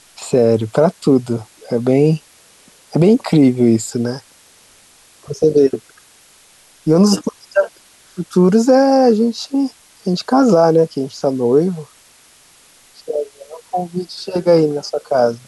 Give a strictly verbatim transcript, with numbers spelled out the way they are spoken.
Sério, pra tudo. É bem, é bem incrível isso, né? Você vê. E um dos planos futuros é a gente, a gente casar, né? Que a gente tá noivo. O convite chega aí na sua casa.